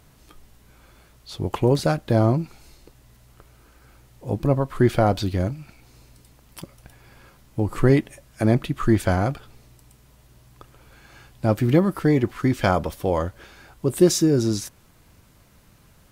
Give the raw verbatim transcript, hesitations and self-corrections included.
So we'll close that down, open up our prefabs again. We'll create an empty prefab. Now if you've never created a prefab before, what this is is